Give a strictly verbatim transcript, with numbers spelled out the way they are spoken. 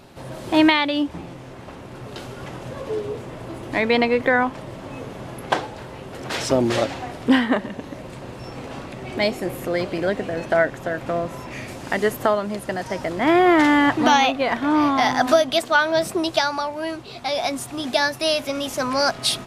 Hey, Maddie. Are you being a good girl? Somewhat. Mason's sleepy. Look at those dark circles. I just told him he's gonna take a nap when but, we get home. Uh, but guess what? I'm gonna sneak out of my room and, and sneak downstairs and eat some lunch.